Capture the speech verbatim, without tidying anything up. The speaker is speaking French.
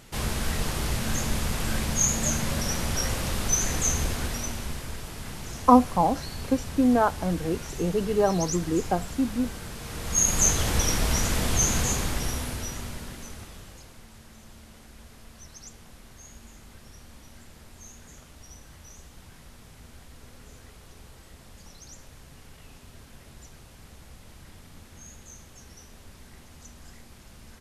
En France, Christina Hendricks est régulièrement doublée par Sybille.